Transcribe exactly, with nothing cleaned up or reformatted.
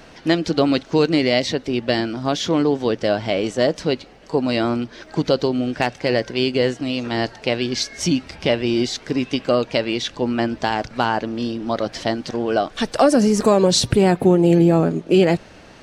Nem tudom, hogy Kornélia esetében hasonló volt-e a helyzet, hogy komolyan kutatómunkát kellett végezni, mert kevés cikk, kevés kritika, kevés kommentár, bármi maradt fent róla. Hát az az izgalmas Priál Kornélia élet